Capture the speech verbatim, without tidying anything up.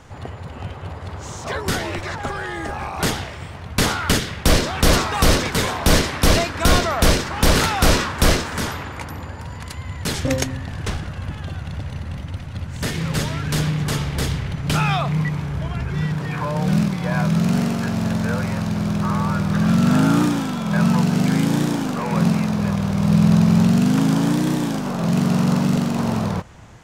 Get ready to get green! Take cover! Control, we have civilian on uh, Emerald Street, northeast.